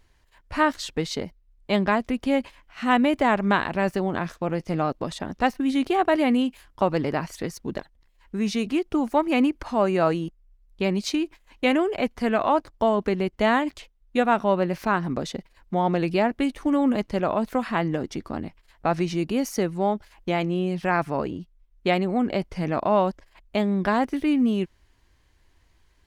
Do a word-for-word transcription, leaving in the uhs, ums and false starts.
پخش بشه، انقدری که همه در معرض اون اخبار اطلاعات باشن. پس ویژگی اول یعنی قابل دسترس بودن. ویژگی دوم یعنی پایایی. یعنی چی؟ یعنی اون اطلاعات قابل درک یا و قابل فهم باشه. معامله‌گر بتونه اون اطلاعات رو حلاجی کنه. و ویژگی سوم یعنی روایی. یعنی اون اطلاعات انقدری نیروی